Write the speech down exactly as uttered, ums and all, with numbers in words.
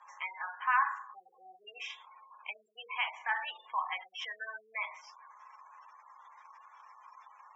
and a pass in English, and we had studied for additional maths.